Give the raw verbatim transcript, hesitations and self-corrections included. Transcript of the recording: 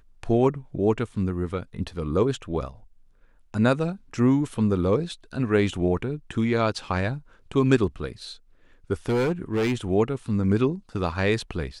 poured water from the river into the lowest well. Another drew from the lowest and raised water two yards higher to a middle place. The third raised water from the middle to the highest place.